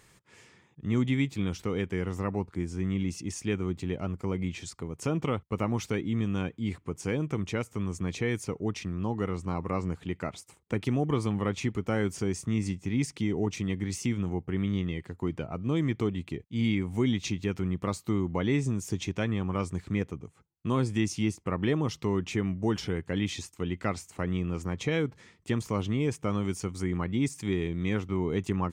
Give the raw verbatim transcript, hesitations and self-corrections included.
Неудивительно, что этой разработкой занялись исследователи онкологического центра, потому что именно их пациентам часто назначается очень много разнообразных лекарств. Таким образом, врачи пытаются снизить риски очень агрессивного применения какой-то одной методики и вылечить эту непростую болезнь с сочетанием разных методов. Но здесь есть проблема, что чем большее количество лекарств они назначают, тем сложнее становится взаимодействие между этим